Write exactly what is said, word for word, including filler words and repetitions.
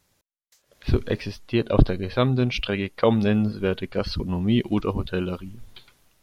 So existiert auf der gesamten Strecke kaum nennenswerte Gastronomie oder Hotellerie.